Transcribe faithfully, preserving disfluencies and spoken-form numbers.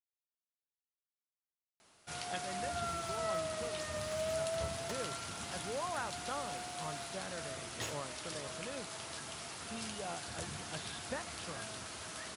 As I mentioned, these are all on equipment you're not supposed to do. As we're all outside on Saturday or on Sunday afternoon, the uh, a, a spectrum